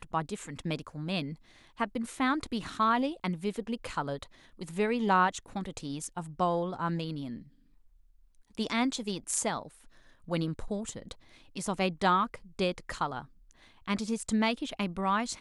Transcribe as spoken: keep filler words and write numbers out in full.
by different medical men, have been found to be highly and vividly coloured with very large quantities of bole armenian. The anchovy itself, when imported, is of a dark, dead colour, and it is to make it a bright